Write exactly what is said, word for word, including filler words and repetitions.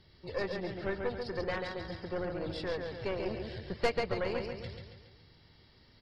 urgent improvements to the National Disability Insurance Scheme. The second believes